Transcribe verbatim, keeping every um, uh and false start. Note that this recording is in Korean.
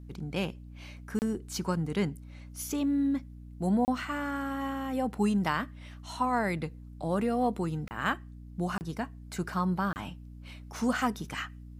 직원들인데 그 직원들은 seem 뭐뭐하여 보인다, hard 어려워 보인다, 뭐 하기가 to come by 구하기가